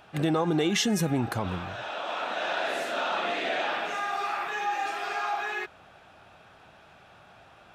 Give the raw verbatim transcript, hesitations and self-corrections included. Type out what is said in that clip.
denominations have in common.